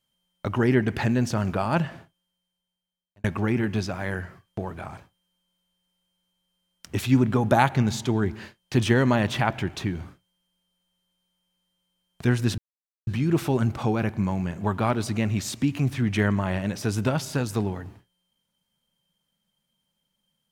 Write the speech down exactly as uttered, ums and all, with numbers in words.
a greater dependence on God, and a greater desire for God. If you would go back in the story to Jeremiah chapter two, there's this beautiful and poetic moment where God is, again, he's speaking through Jeremiah, and it says, "Thus says the Lord,